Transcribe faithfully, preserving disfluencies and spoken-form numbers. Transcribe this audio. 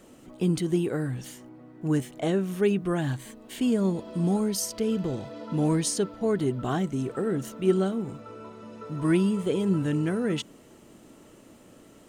into the earth. With every breath, feel more stable, more supported by the earth below. Breathe in the nourishment